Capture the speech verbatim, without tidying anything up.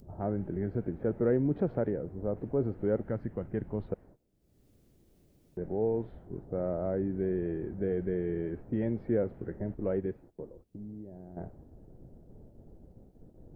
Ajá, de inteligencia artificial, pero hay muchas áreas, o sea, tú puedes estudiar casi cualquier cosa. De voz, o sea, hay de, de, de ciencias, por ejemplo, hay de psicología,